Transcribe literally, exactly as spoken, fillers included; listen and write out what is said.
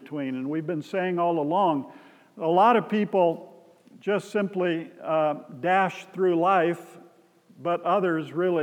between. And we've been saying all along, a lot of people just simply uh, dash through life, but others really